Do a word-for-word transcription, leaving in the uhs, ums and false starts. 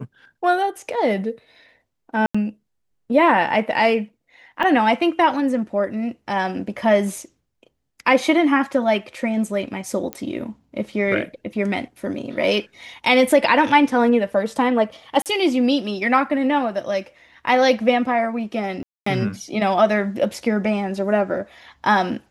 Well, that's good. Um, yeah, I, I, I don't know. I think that one's important, um, because I shouldn't have to like translate my soul to you if you're Right. if you're meant for me, right? And it's like I don't mind telling you the first time. Like as soon as you meet me, you're not gonna know that like I like Vampire Weekend and Hmm. you know other obscure bands or whatever. Um,